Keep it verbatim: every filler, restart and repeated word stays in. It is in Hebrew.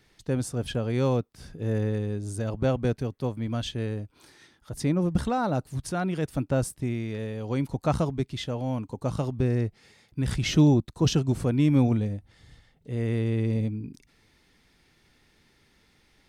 שתים עשרה אפשריות, זה הרבה הרבה יותר טוב ממה שרצינו, ובכלל, הקבוצה נראית פנטסטי, רואים כל כך הרבה כישרון, כל כך הרבה נחישות, כושר גופני מעולה.